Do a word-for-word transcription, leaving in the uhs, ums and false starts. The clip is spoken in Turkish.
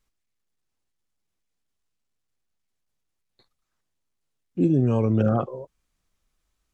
Bilmiyorum ya.